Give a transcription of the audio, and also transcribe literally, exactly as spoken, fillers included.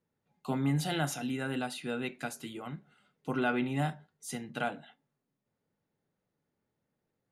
Comienza en la salida de la ciudad de Castellón por la avenida Central.